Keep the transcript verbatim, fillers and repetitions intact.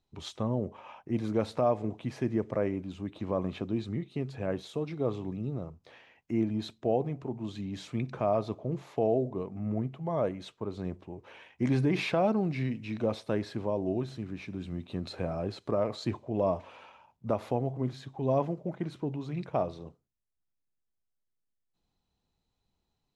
Bustão, eles gastavam o que seria para eles o equivalente a dois mil e quinhentos reais só de gasolina. Eles podem produzir isso em casa com folga muito mais. Por exemplo, eles deixaram de, de gastar esse valor, esse investir dois mil e quinhentos reais, para circular da forma como eles circulavam com o que eles produzem em casa.